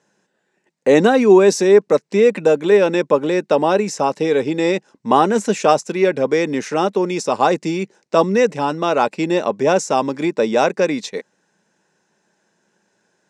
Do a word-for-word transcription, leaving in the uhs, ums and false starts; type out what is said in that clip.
N I ઓ એસે પ્રત્યેક ડગલે અને પગલે તમારી સાથે રહીને માનસશાસ્ત્રીય ઢબે નિષ્ણાતોની સહાયથી તમને ધ્યાનમાં રાખીને અભ્યાસ સામગ્રી તૈયાર કરી છે.